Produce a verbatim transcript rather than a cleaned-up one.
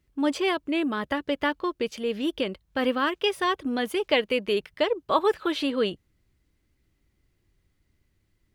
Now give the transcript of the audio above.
मुझे अपने माता पिता को पिछले वीकेंड परिवार के साथ मज़े करते देखकर बहुत खुशी हुई।